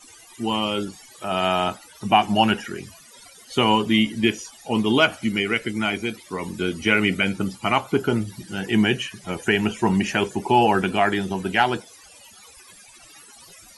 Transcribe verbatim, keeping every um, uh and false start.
was uh, about monitoring. So the this on the left, you may recognize it from the Jeremy Bentham's Panopticon uh, image, uh, famous from Michel Foucault or the Guardians of the Galaxy.